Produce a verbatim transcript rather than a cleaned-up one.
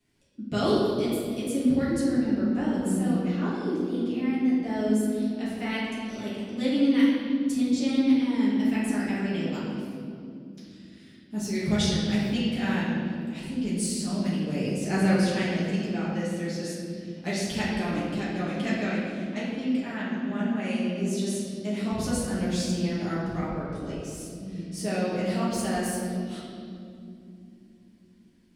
Both. It's it's important to remember both. So, how do you think, Aaron, that those affect like, living in that tension, um, affects our everyday life? That's a good question. I think, um, I think in so many ways, as I was trying to think about this, there's just I just kept going, kept going, kept going. I think, um, one way is just it helps us understand our proper place. So, it helps us